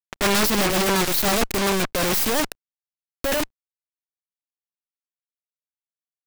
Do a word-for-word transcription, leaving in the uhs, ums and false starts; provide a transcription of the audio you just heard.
conoce la gallina rosada, que no me pareció, pero